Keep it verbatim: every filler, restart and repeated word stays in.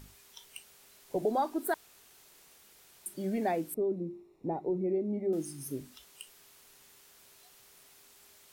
Okpomọkụ taa iri na itoolu na ohere mmiri ozuzo.